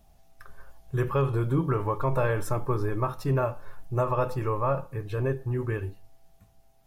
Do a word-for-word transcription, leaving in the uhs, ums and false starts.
L'épreuve de double voit quant à elle s'imposer Martina Navrátilová et Janet Newberry.